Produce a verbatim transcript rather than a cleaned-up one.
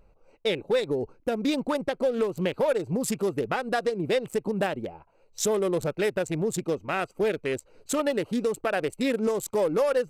El juego también cuenta con los mejores músicos de banda de nivel secundaria. Solo los atletas y músicos más fuertes son elegidos para vestir los colores